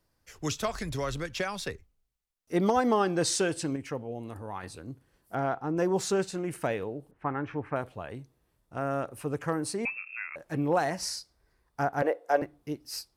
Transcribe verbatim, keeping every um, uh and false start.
was talking to us about Chelsea. In my mind, there's certainly trouble on the horizon, uh, and they will certainly fail financial fair play uh, for the current season, unless, uh, and, it, and it's